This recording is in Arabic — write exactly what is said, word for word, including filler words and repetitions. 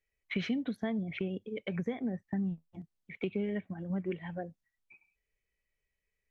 في فيمتو ثانية، في أجزاء من الثانية يفتكر لك معلومات بالهبل.